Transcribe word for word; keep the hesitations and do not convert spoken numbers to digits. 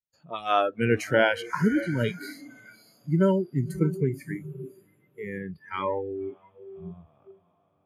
Uh, Men Are Trash. I would like, you know, in twenty twenty-three, and how uh,